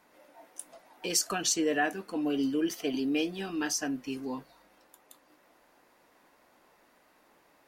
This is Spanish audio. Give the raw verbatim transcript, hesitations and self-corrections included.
Es considerado como el dulce limeño más antiguo.